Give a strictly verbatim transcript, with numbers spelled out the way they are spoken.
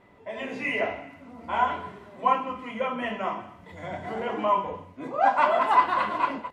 Energia. Hein? One, two, three, you're men now. You have mambo.